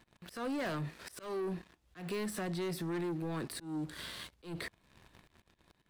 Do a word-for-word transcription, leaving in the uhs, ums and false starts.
so yeah, so I guess I just really want to encourage